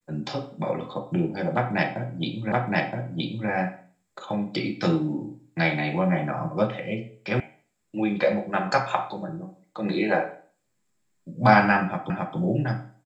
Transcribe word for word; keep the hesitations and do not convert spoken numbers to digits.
hình thức bạo lực học đường hay là bắt nạt á, diễn ra bắt nạt á, diễn ra không chỉ từ ngày này qua ngày nọ mà có thể kéo nguyên cả một năm cấp học của mình luôn. Có nghĩa là ba năm hoặc là học bốn năm